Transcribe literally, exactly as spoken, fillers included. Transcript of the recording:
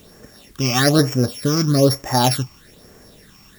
They averaged the third most passes